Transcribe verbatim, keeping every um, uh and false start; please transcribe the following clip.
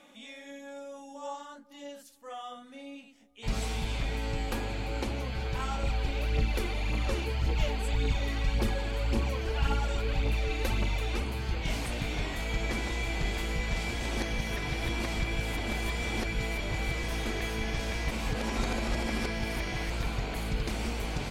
You want this from me? It's you, out of me. It's you, out of me. It's